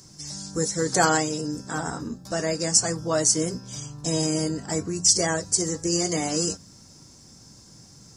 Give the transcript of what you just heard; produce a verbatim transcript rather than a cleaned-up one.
with her dying, um, but I guess I wasn't, and I reached out to the V N A.